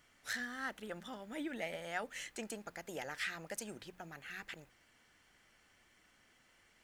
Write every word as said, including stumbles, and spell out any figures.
ค่ะเตรียมพร้อมไว้อยู่แล้วจริงๆปกติอะราคามันก็จะอยู่ที่ประมาณห้าพัน